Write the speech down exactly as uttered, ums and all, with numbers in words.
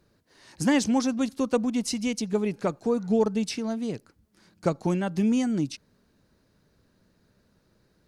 Знаешь, может быть, кто-то будет сидеть и говорит, какой гордый человек, какой надменный человек.